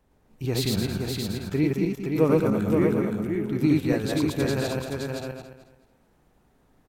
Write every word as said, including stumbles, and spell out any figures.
Για σήμερα, Τρίτη, δώδεκα Νοεμβρίου του δύο χιλιάδες είκοσι τέσσερα.